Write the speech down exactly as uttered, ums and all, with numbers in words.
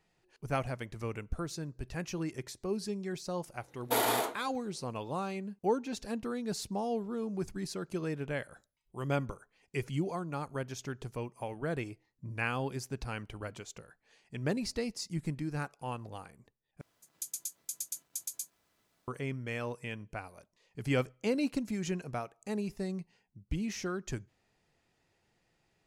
without having to vote in person, potentially exposing yourself after waiting hours on a line, or just entering a small room with recirculated air. Remember, if you are not registered to vote already, now is the time to register. In many states, you can do that online. For a mail-in ballot. If you have any confusion about anything, be sure to